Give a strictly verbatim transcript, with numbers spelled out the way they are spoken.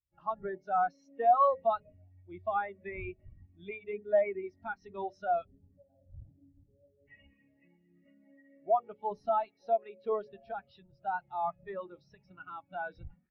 hundreds are still, but we find the leading ladies passing also. Wonderful sight, so many tourist attractions that our field of six and a half thousand